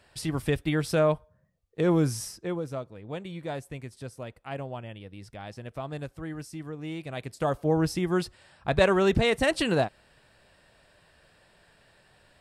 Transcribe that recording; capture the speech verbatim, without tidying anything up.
receiver fifty or so. It was it was ugly. When do you guys think it's just like, I don't want any of these guys? And if I'm in a three-receiver league and I could start four receivers, I better really pay attention to that.